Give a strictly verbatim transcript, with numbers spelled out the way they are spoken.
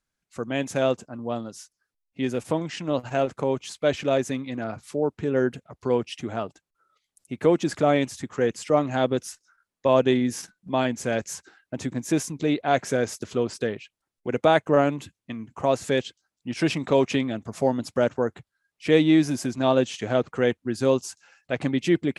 for men's health and wellness. He is a functional health coach specializing in a four-pillared approach to health. He coaches clients to create strong habits, bodies, mindsets, and to consistently access the flow state. With a background in CrossFit, nutrition coaching, and performance breathwork, Shay uses his knowledge to help create results that can be duplicated